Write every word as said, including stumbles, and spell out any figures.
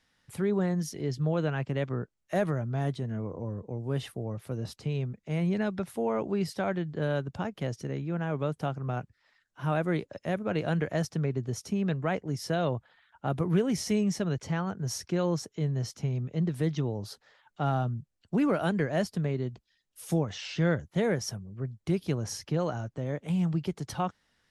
three wins is more than I could ever, ever imagine or, or, or wish for, for this team. And, you know, before we started uh, the podcast today, you and I were both talking about how every, everybody underestimated this team, and rightly so. Uh, but really seeing some of the talent and the skills in this team, individuals, um, we were underestimated for sure. There is some ridiculous skill out there, and we get to talk